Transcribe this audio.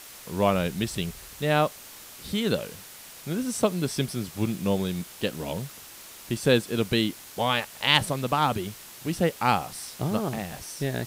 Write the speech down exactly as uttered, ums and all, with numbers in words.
Rhino missing. Now, here though, and this is something the Simpsons wouldn't normally get wrong. He says it'll be my ass on the Barbie. We say ass, oh, not ass. Yeah,